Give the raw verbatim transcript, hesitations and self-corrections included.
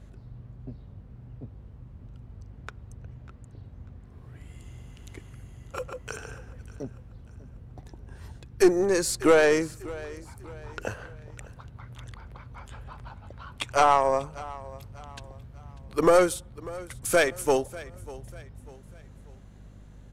In this grave hour, the most fateful